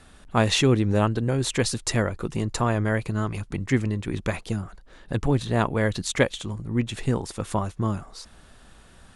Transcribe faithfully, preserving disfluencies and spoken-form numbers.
I assured him that under no stress of terror could the entire American army have been driven into his backyard, and pointed out where it had stretched along the ridge of hills for five miles.